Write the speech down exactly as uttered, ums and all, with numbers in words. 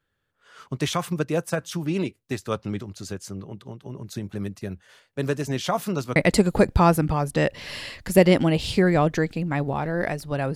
Und das schaffen wir derzeit zu wenig, das dort mit umzusetzen und, und, und, und zu implementieren. Wenn wir das nicht schaffen, dass wir... I took a quick pause and paused it because I didn't want to hear y'all drinking my water as what I was